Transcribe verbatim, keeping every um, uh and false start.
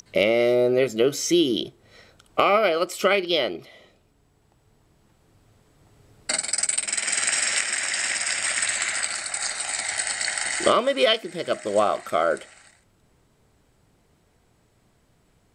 And there's no C. Alright, let's try it again. Well, maybe I can pick up the wild card.